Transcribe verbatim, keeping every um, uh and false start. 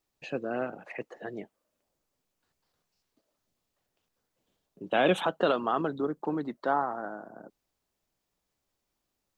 باشا ده في حتة تانية. انت عارف حتى لما عمل دور الكوميدي بتاع